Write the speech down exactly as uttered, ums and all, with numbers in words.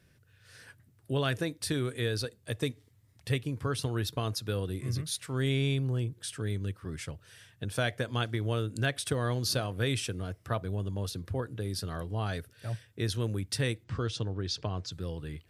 Well, I think, too, is I think taking personal responsibility mm-hmm. is extremely, extremely crucial. In fact, that might be one of the, next to our own salvation, probably one of the most important days in our life yeah. is when we take personal responsibility